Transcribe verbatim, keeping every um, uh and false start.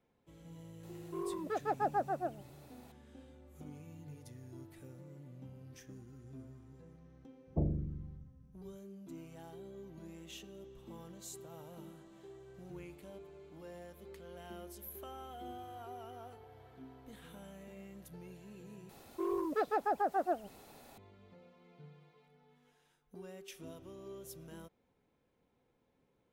One day I'll wish upon a star, wake up where the clouds are far behind me, where troubles melt.